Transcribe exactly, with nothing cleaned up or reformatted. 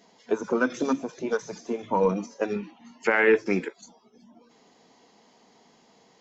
is a collection of fifteen or sixteen poems in various meters.